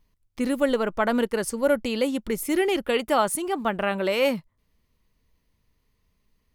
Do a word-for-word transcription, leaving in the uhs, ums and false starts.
திருவள்ளுவர் படம் இருக்கிற சுவரொட்டியில இப்படி சிறுநீர் கழித்து அசிங்கம் பண்றாங்களே.